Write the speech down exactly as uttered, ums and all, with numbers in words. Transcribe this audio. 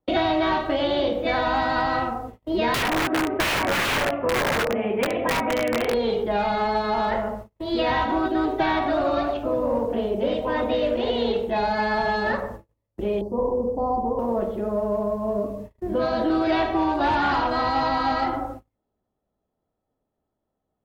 na fecha, ya я буду в садочку, прийди подивися, прийшов у садочок, зозуля кувала.